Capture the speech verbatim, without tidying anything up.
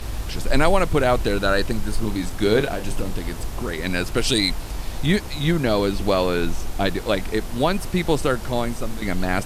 And I want to put out there that I think this movie's good. I just don't think it's great. And especially, you you know as well as I do, like, if once people start calling something a masterpiece,